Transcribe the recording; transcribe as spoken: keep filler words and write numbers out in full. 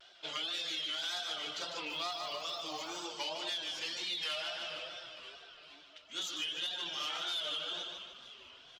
والذين آمنوا اتقوا الله وقولوا قولا سديدا يصلح لكم أعمالكم